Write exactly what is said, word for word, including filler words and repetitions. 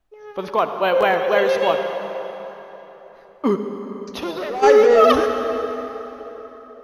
For the squad, where, where, where is squad? Driving!